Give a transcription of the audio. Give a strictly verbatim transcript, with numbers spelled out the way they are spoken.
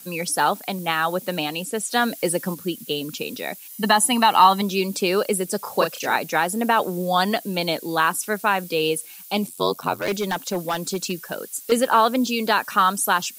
yourself. And now with the Mani system is a complete game changer. The best thing about Olive and June too is it's a quick dry. Dries in about one minute, lasts for five days, and full coverage in up to one to two coats. Visit olive and june dot com slash